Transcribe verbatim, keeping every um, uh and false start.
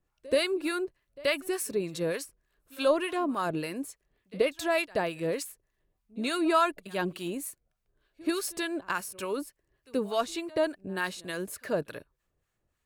تٔمۍ گِیُونٛد Texas rangers, Florida مارلنز، Detroit tigers, New York ینکیز، Houston ایسٹروز تہٕ Washington nationals خٲطرٕ۔